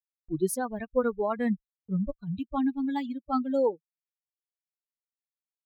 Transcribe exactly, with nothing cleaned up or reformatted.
புதுசா வரப்போற வார்டன் ரொம்ப கண்டிப்பானவங்களா இருப்பாங்களோ?